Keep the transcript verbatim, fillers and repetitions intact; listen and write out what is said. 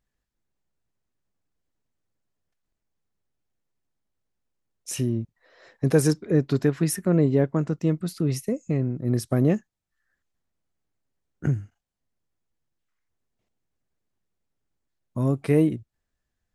Sí. Entonces, eh, ¿tú te fuiste con ella? ¿Cuánto tiempo estuviste en, en España? Ok,